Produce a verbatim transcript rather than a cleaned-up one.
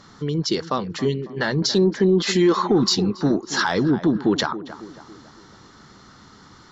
民解放军南京军区后勤部财务部部长。